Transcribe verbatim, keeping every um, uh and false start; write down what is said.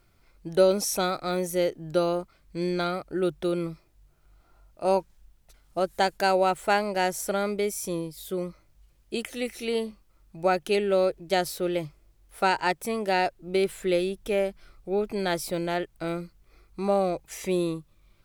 do, sa, anze, do, na, lotonu, otaka, wafanga, srambe, sin, su, iklikli, boakelo, diasolɛ, fa, atinga, be, flɛ, yikɛ, route nationale un, mɔ, fin